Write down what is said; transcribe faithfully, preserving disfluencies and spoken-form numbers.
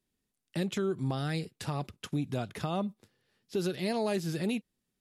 enter my top tweet dot com. It says it analyzes any